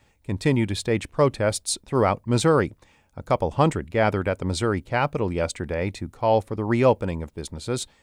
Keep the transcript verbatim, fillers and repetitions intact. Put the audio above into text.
continue to stage protests throughout Missouri. A couple hundred gathered at the Missouri Capitol yesterday to call for the reopening of businesses.